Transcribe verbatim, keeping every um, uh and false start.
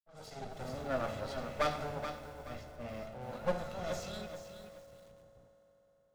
Quando si termina la relazione, quando